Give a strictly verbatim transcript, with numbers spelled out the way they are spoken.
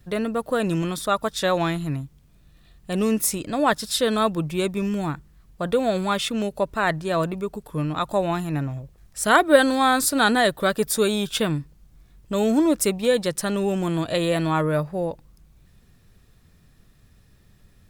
de no bɛkɔ anim no so akɔkyerɛ wɔn hene. Ɛno nti na wɔakyekyere no abodua bi mu a wɔde wɔn ho ahwe mu kɔpa ade a wɔde bɛkukuru no akɔ wɔn hene no ho. Saa bere no anso na na akura ketewa yi twam, na ohunu tebea gyata no wɔ mu no ɛyɛ no awerɛhoɔ.